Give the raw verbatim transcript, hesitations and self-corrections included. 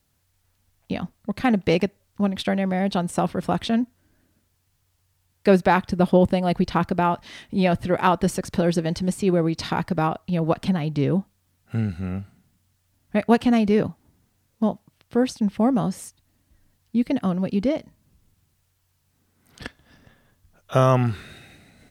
you know, we're kind of big at One Extraordinary Marriage on self-reflection. Goes back to the whole thing, like we talk about, you know, throughout the six pillars of intimacy, where we talk about, you know, what can I do? Mm-hmm. Right? What can I do? Well, first and foremost, you can own what you did. Um,